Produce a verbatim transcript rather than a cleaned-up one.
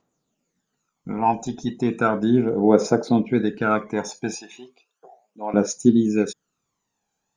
L'Antiquité tardive voit s'accentuer des caractères spécifiques dans la stylisation.